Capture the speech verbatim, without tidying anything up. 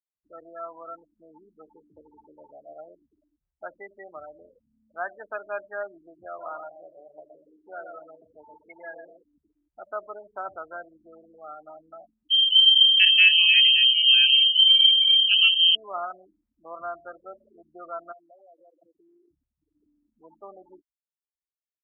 पर्यावरण स्नेही बसेस खरेदी केल्या जाणार आहेत असे ते म्हणाले. राज्य सरकारच्या विजेच्या वाहनांच्या धोरणाला नीती आयोगाने स्थगिती केली आहे. आतापर्यंत सात हजार विजेवरील वाहनांना वाहन धोरणांतर्गत उद्योगांना नऊ हजार कोटी गुंतवणुकी